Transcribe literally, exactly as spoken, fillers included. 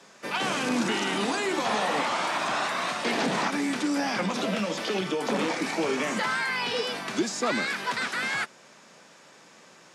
Unbelievable! How do you do that? It must have been those chili dogs I looked before then. Sorry! This summer,